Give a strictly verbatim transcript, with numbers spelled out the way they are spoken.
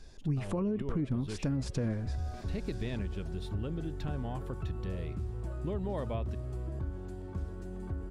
We uh, followed Prudence downstairs. Take advantage of this limited time offer today. Learn more about the